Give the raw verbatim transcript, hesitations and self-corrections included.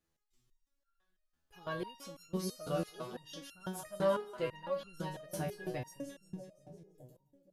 Parallel zum Fluss verläuft auch ein Schifffahrtskanal, der genau hier seine Bezeichnung wechselt.